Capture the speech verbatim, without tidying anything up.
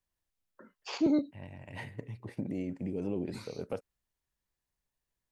Eh, e quindi ti dico solo questo per